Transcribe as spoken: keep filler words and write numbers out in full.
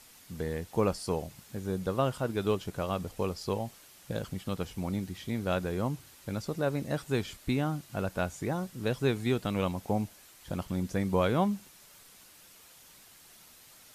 בכל עשור. איזה דבר אחד גדול שקרה בכל עשור, בערך משנות ה-שמונים תשעים ועד היום, לנסות להבין איך זה השפיע על התעשייה, ואיך זה הביא אותנו למקום שאנחנו נמצאים בו היום.